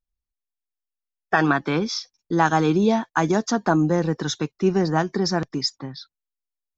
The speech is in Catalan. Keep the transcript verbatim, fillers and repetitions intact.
Tanmateix, la galeria allotja també retrospectives d'altres artistes.